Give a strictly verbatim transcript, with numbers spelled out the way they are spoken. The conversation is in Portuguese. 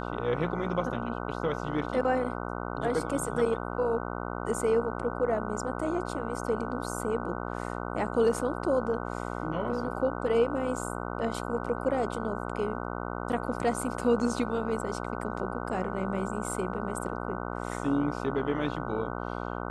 Eu recomendo bastante, acho que você vai se divertir. Eu Depois... acho que esse daí eu vou, esse aí eu vou procurar mesmo. Até já tinha visto ele no sebo. É a coleção toda. Nossa. Eu não comprei, mas acho que eu vou procurar de novo, porque pra comprar assim todos de uma vez acho que fica um pouco caro, né? Mas em sebo é mais tranquilo. Sim, sebo é bem mais de boa.